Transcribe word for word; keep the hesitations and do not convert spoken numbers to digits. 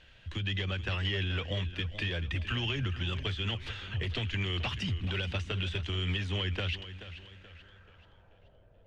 Que des dégâts matériels ont été à déplorer, le plus impressionnant étant une partie de la façade de cette maison à étage